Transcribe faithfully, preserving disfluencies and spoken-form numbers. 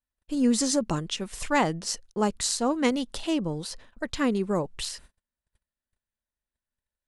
He uses a bunch of threads, like so many cables or tiny ropes.